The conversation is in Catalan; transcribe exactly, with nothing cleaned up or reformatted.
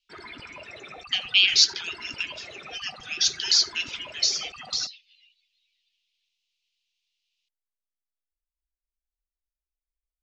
També es troba en forma de crostes eflorescents.